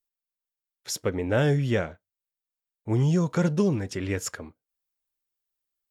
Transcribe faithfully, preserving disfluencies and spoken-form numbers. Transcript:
Вспоминаю я. У нее кордон на Телецком.